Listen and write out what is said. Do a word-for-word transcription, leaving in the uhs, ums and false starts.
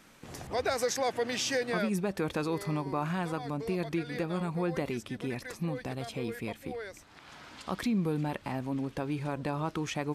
A víz betört az otthonokba, a házakban térdig, de van, ahol derékig ért, mondta egy helyi férfi. A Krimből már elvonult a vihar, de a hatóságok